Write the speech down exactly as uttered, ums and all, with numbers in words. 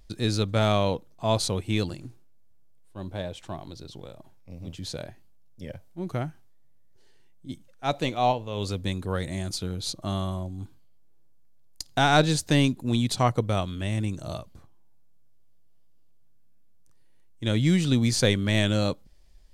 is about also healing from past traumas as well. Mm-hmm. Would you say? Yeah. Okay. I think all of those have been great answers. Um, I just think when you talk about manning up, you know, usually we say man up